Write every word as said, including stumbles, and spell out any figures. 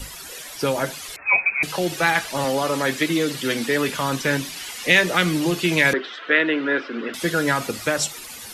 So I pulled back on a lot of my videos, doing daily content, and I'm looking at expanding this and, and figuring out the best